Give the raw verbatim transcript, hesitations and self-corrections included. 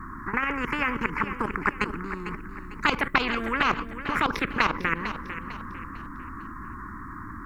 หน้านี้ก็ยังเห็นทำตัวปกติดีใครจะไปรู้แหละว่าเขาคิดแบบนั้น